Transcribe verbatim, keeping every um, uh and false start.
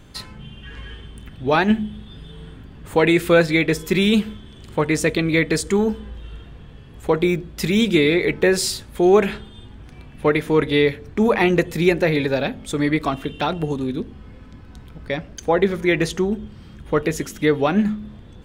one, forty-first gate is three, forty-second gate is two, forty-three gate it is four, forty-four gate two and three anta helidare, so maybe conflict ಆಗಬಹುದು ಇದು. Okay, forty-fifth gate is two, forty-sixth gate one,